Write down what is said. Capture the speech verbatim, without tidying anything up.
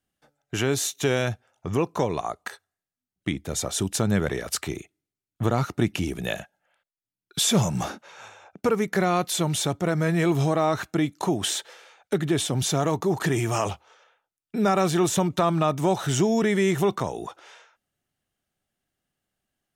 Že ste vlkolak? Pýta sa sudca neveriacky. Vrah prikývne. Som. Prvýkrát som sa premenil v horách pri Kus, kde som sa rok ukrýval. Narazil som tam na dvoch zúrivých vlkov.